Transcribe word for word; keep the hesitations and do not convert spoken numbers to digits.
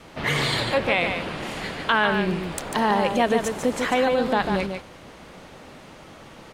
Okay. Um, uh, yeah, the, the title of that mix